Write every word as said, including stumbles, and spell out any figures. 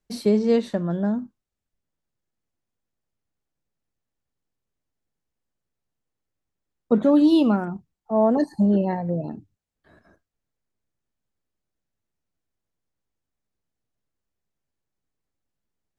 学些什么呢？我周易吗？哦，那挺厉害的呀。